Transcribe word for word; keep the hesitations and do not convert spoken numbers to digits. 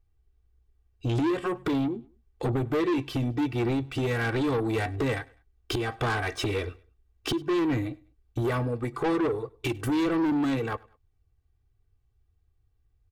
Liето piny obebedo i kind digri piero aryo wi adek ki apar acel, ki bene yamo bikodo i dwiro me mail